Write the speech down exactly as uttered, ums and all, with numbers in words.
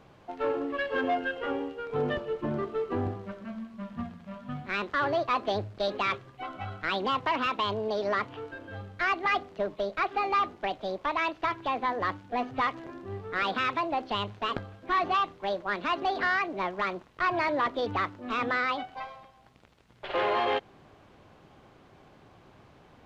I'm only a dinky duck. I never have any luck. I'd like to be a celebrity, but I'm stuck as a luckless duck. I haven't a chance at, cause everyone has me on the run. An unlucky duck, am I?